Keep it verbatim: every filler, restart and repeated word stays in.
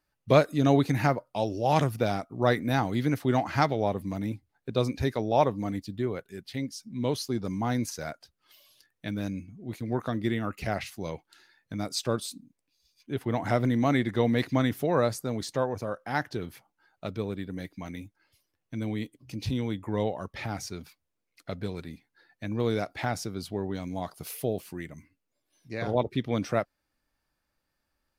But, you know, we can have a lot of that right now. Even if we don't have a lot of money, it doesn't take a lot of money to do it. It takes mostly the mindset. And then we can work on getting our cash flow. And that starts, if we don't have any money to go make money for us, then we start with our active ability to make money. And then we continually grow our passive ability. And really that passive is where we unlock the full freedom. Yeah. But a lot of people entrap